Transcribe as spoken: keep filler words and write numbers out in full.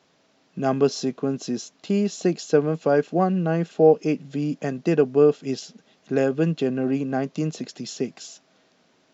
Number Sequence is T six seven five one nine four eight V and date of birth is eleven January nineteen sixty six